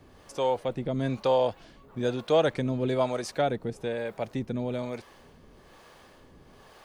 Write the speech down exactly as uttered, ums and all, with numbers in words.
Questo faticamento di adduttore che non volevamo rischiare, queste partite non volevamo rischiare.